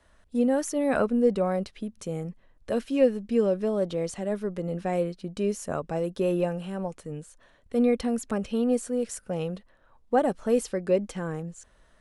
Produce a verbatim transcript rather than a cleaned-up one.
He no sooner opened the door and peeped in, though few of the Beulah villagers had ever been invited to do so by the gay young Hamiltons, than your tongue spontaneously exclaimed, "What a place for good times!"